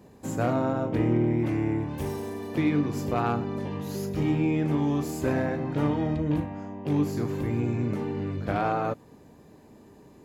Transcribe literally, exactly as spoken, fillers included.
Saber pelos fatos que nos cercam, o seu fim nunca